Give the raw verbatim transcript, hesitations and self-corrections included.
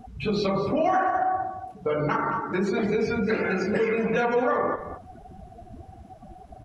to support the not. This is this is this is what this devil wrote.